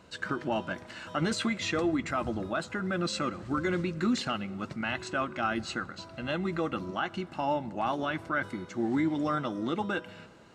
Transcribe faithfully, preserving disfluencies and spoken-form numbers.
It's Kurt Walbeck. On this week's show, we travel to western Minnesota. We're going to be goose hunting with Maxed Out Guide Service. And then we go to Lac Qui Parle Wildlife Refuge, where we will learn a little bit